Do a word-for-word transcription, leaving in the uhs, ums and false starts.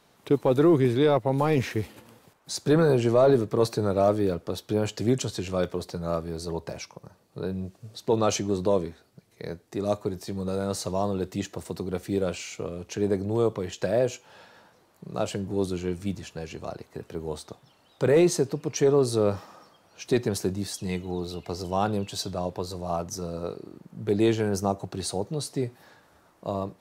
To je pa drugi, izgleda pa manjši. Spremljanje živali v prosti naravi ali pa spremljanje številčnosti živali v prosti naravi je zelo težko. Sploh v naših gozdovih. Ti lahko recimo, da na savano letiš pa fotografiraš črede gnujev pa jih šteješ, v našem gozdu že vidiš ne živali, ker je pregosto. Prej se je to počelo z štetjem sledi v snegu, z opazovanjem, če se da opazovati, z beleženjem znakov prisotnosti.